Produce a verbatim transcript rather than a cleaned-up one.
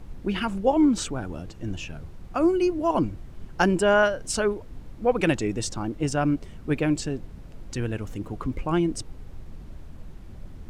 We have one swear word in the show. Only one. And uh, so what we're going to do this time is um, we're going to do a little thing called compliance